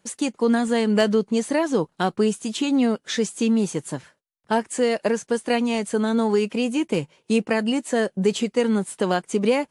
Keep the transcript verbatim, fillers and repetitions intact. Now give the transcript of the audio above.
Скидку на займ дадут не сразу, а по истечению шести месяцев. Акция распространяется на новые кредиты и продлится до четырнадцатого октября